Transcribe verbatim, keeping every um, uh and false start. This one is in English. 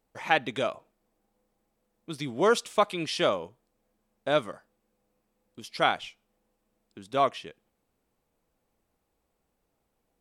had to go. It was the worst fucking show ever. It was trash. It was dog shit.